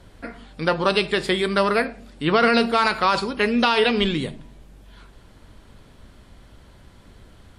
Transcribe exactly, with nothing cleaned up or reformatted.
இந்த ப்ராஜெக்டை செய்கின்றவர்கள் இவர்களுக்கான காசு ரெண்டாயிரம் மில்லியன்.